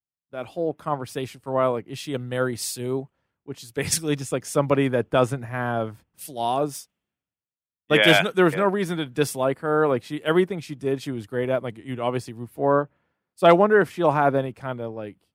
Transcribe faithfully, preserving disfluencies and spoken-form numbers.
that whole conversation for a while. Like, is she a Mary Sue? Which is basically just like somebody that doesn't have flaws. Like yeah, there's no, there was yeah. no reason to dislike her. Like she, everything she did, she was great at. Like you'd obviously root for her. So I wonder if she'll have any kind of like